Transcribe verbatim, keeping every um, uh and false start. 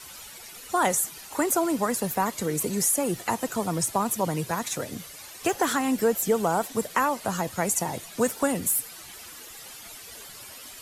Plus, Quince only works with factories that use safe, ethical, and responsible manufacturing. Get the high-end goods you'll love without the high price tag with Quince.